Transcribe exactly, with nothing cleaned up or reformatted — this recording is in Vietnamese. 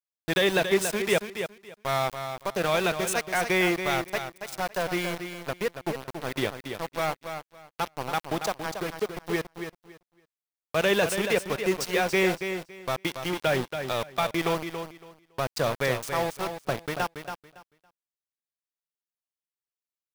Thì đây là cái sứ điệp mà có thể nói là cái sách a ghê và sách Sachari là viết cùng thời điểm trong năm khoảng năm bốn trăm hai mươi trước Công nguyên. Và đây là sứ điệp của tiên tri a ghê và bị lưu đày ở Babylon và trở về sau hơn bảy mươi năm.